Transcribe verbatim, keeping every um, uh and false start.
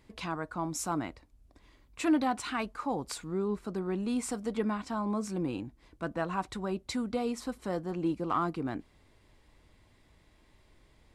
CARICOM summit. Trinidad's high courts ruled for the release of the Jamaat al-Muslimin, but they'll have to wait two days for further legal argument.